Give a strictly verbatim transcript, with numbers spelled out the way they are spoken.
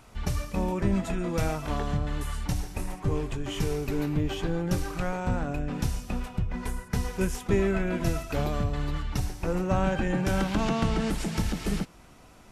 poured into our hearts, called to show the mission of Christ, the Spirit of God alive in our hearts.